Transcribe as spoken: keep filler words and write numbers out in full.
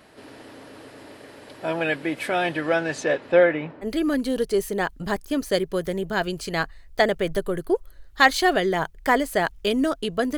I'm going to be trying to run this at thirty. తండ్రి మంజూరు చేసిన భత్యం సరిపోదని భావించిన తన పెద్ద కొడుకు హర్ష వల్ల కలశ ఎన్నో ఇబ్బందులు